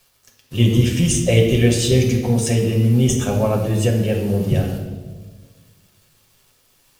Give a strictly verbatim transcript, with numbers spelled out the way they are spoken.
L'édifice a été le siège du Conseil des ministres avant la Deuxième Guerre mondiale.